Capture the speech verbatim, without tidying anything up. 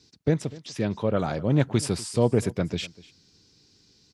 penso sia ancora live, ogni acquisto sopra i settantacinque